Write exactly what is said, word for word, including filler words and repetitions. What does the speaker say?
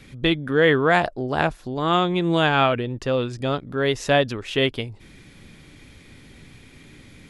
Big gray rat laughed long and loud until his gaunt gray sides were shaking.